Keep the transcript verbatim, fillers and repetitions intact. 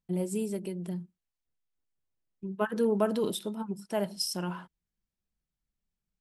لذيذة جدا. برضو برضو أسلوبها مختلف الصراحة.